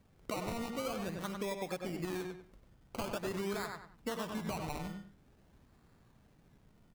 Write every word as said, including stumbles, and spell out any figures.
ก่อนหน้านี้ก็ยังเห็นทำตัวปกติดีพอจะไปดูล่ะเจ้าก็คิดแบบนั้น